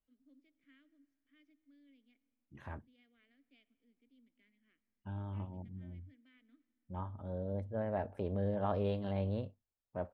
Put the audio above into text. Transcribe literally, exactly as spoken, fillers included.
ผมเช็ดเท้าผมผ้าเช็ดมืออะไรเงี้ยครับ ทำ ดี ไอ วาย แล้วแจกคนอื่นก็ดีเหมือนกันค่ะอ๋อ สร้างมิตรภาพให้เพื่อนบ้านเนาะเนาะเออด้วยแบบฝีมือเราเองอะไรอย่างนี้แบบ